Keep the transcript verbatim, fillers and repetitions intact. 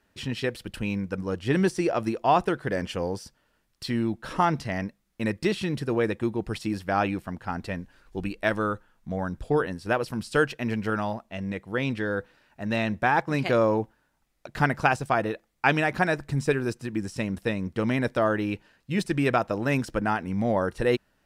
relationships between the legitimacy of the author credentials to content, in addition to the way that Google perceives value from content, will be ever more important. So that was from Search Engine Journal and Nick Ranger. And then Backlinko okay. kind of classified it. I mean, I kind of consider this to be the same thing. Domain authority used to be about the links, but not anymore. Today,